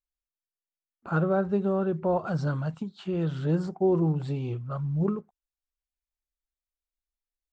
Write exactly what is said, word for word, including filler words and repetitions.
پروردگار با عظمتی که رزق و روزی و ملک